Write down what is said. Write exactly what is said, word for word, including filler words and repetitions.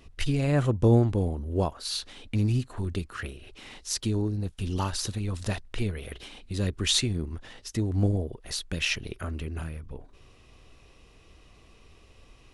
Pierre Bourbon was, in an equal degree, skilled in the philosophy of that period, is, I presume, still more especially undeniable.